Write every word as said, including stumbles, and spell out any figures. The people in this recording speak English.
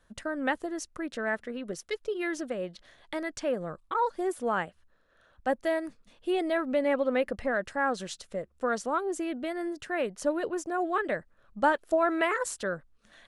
turned Methodist preacher after he was fifty years of age and a tailor all his life. But then, he had never been able to make a pair of trousers to fit for as long as he had been in the trade, so it was no wonder. But for master!